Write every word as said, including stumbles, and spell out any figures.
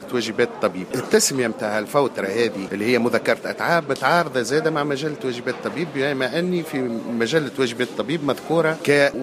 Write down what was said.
واجبات الطبيب. التسمية متاع الفوترة هذه اللي هي مذكرة أتعاب متعارضة زادة مع مجلة واجبات الطبيب، بما أني في مجلة واجبات الطبيب مذكورة ك